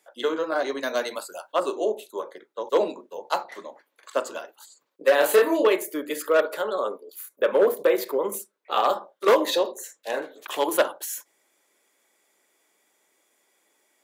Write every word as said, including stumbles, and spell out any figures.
いろいろな呼び名がありますが、まず大きく分けると、ロングとアップのふたつがあります。There are several ways to describe camera angles. The most basic ones are long shots and close-ups.